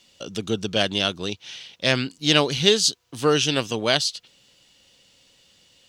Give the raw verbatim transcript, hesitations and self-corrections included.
The Good, the Bad, and the Ugly. And, you know, his version of the West